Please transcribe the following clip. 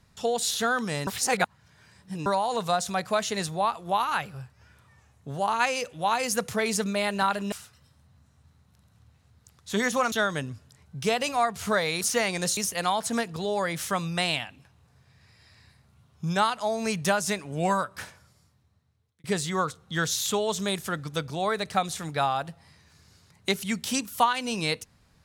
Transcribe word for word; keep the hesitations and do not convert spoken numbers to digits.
whole sermon and for all of us. My question is why? Why? Why, why is the praise of man not enough? So here's what I'm sermon. Getting our praise, saying, and this is an ultimate glory from man, not only doesn't work, because your, your soul's made for the glory that comes from God, if you keep finding it